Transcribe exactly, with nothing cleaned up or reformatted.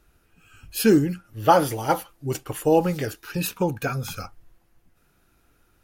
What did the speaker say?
Soon Vaslav was performing as principal dancer.